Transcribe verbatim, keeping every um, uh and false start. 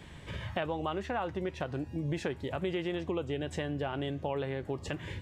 এবং মানুষের আলটিমেট সাধন বিষয় কি, আপনি যে জিনিসগুলো জেনেছেন, জানেন, পড়ালেখা করছেন,